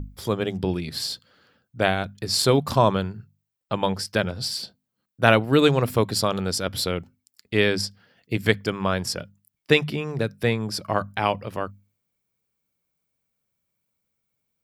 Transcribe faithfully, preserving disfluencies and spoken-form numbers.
limiting beliefs that is so common amongst dentists that I really want to focus on in this episode is a victim mindset. Thinking that things are out of our